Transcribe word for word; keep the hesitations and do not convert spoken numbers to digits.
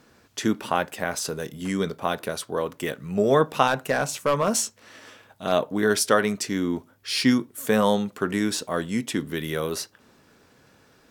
to podcasts so that you in the podcast world get more podcasts from us. Uh, we are starting to shoot, film, produce our YouTube videos